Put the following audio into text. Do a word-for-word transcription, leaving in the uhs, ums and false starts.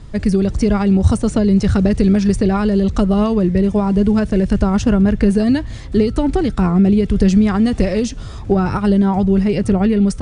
مراكز الاقتراع المخصصة لانتخابات المجلس الأعلى للقضاء والبالغ عددها ثلاثة عشر مركزا لتنطلق عملية تجميع النتائج. وأعلن عضو الهيئة العليا المستقلة